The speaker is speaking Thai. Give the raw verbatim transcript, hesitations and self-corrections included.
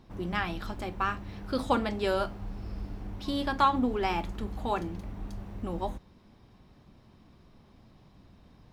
วินัยเข้าใจปะคือคนมันเยอะพี่ก็ต้องดูแลทุกๆคนหนูก็